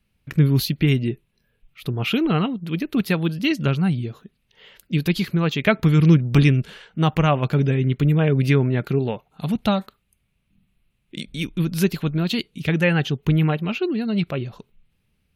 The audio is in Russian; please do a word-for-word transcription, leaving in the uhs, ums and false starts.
как на велосипеде, что машина, она где-то у тебя вот здесь должна ехать. И вот таких мелочей, как повернуть, блин, направо, когда я не понимаю, где у меня крыло. А вот так. И, и вот из этих вот мелочей, и когда я начал понимать машину, я на ней поехал.